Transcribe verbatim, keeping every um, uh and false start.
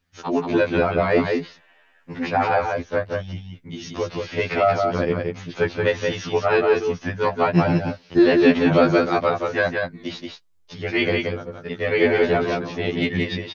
Vorteile erreicht. Und klar ist, dass die nicht nur die Fakers oder irgendwelche Messis, Ronaldos sind nochmal ein Level drüber sind, aber das ist ja nicht die Regel. In der Regel ja schon sehr ähnlich.